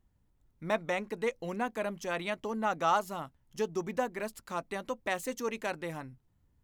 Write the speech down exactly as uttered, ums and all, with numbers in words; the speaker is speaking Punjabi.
ਮੈਂ ਬੈਂਕ ਦੇ ਉਹਨਾਂ ਕਰਮਚਾਰੀਆਂ ਤੋਂ ਨਾਗਾਜ਼ ਹਾਂ ਜੋ ਦੁਬਿਧਾਗ੍ਰਸਤ ਖਾਤਿਆਂ ਤੋਂ ਪੈਸੇ ਚੋਰੀ ਕਰਦੇ ਹਨ।